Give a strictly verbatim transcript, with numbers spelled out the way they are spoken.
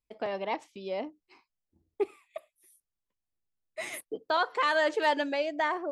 coreografia. Se tocar, ela estiver no meio da rua,